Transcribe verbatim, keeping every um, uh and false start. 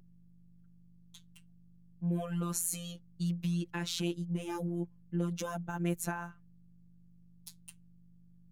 Mo lọ sí ibi àṣẹ ìgbéyàwó lọ́jọ́ àbámẹ́ta.